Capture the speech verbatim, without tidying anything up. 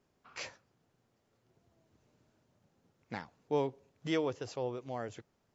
Now, we'll deal with this a little bit more as we